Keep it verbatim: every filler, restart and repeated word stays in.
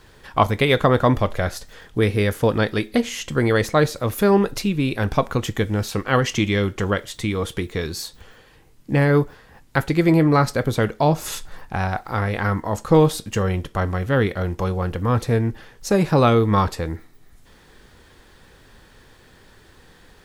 Of the Get Your Comic On podcast, we're here fortnightly-ish to bring you a slice of film, T V and pop culture goodness from our studio direct to your speakers. Now, after giving him last episode off, uh, I am of course joined by my very own boy wonder Martin. Say hello, Martin.